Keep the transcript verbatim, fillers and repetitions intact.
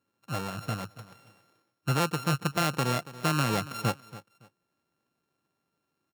ollaan sanottu. Me voitaisiin ehkä päätellä tämä jakso